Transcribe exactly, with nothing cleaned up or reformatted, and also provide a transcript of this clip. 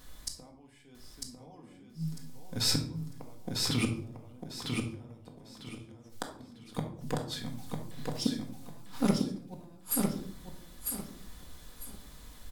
Jest okupacją, okupacją.